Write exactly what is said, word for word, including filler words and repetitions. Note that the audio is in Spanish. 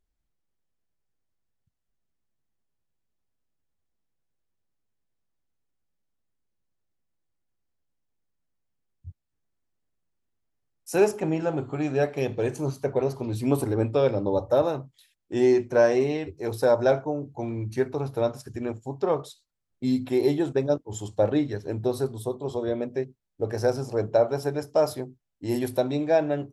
¿Sabes que a mí la mejor idea que me parece, no sé si te acuerdas cuando hicimos el evento de la novatada, eh, traer, eh, o sea, hablar con, con ciertos restaurantes que tienen food trucks y que ellos vengan con sus parrillas? Entonces nosotros obviamente lo que se hace es rentarles el espacio y ellos también ganan